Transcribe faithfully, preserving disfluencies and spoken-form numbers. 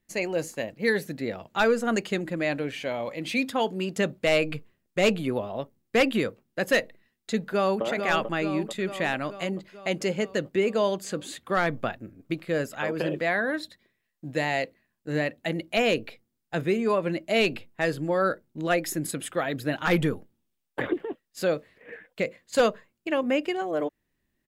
Say, listen, here's the deal. I was on the Kim Komando show, and she told me to beg, beg you all, beg you. That's it. To go check go, out my go, YouTube go, channel go, and, go, and to hit the big old subscribe button, because I okay. was embarrassed that that an egg, a video of an egg, has more likes and subscribes than I do. So, okay. So, you know, make it a little